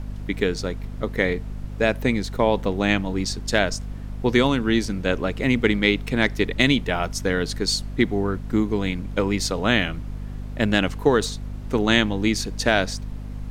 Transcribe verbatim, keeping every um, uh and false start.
because, like, okay, that thing is called the Lamb-Elisa test. Well, the only reason that, like, anybody made connected any dots there is because people were Googling Elisa Lam. And then, of course, the Lamb-Elisa test